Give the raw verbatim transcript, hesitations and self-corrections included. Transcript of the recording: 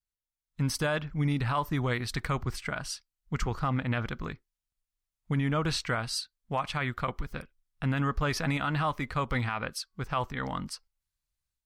Instead, we need healthy ways to cope with stress, which will come inevitably. When you notice stress, watch how you cope with it, and then replace any unhealthy coping habits with healthier ones.